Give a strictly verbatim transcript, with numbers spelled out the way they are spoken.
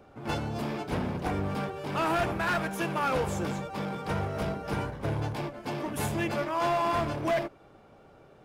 I heard maggots in my ulcers from sleeping on wet